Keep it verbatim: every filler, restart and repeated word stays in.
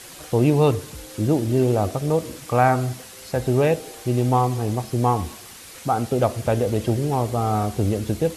tối ưu hơn, ví dụ như là các nốt clamp, saturate, minimum hay maximum. Bạn tự đọc tài liệu về chúng và thử nghiệm trực tiếp